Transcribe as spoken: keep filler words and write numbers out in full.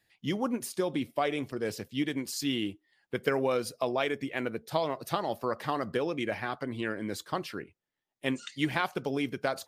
You wouldn't still be fighting for this if you didn't see that there was a light at the end of the tunnel, tunnel for accountability to happen here in this country. And you have to believe that that's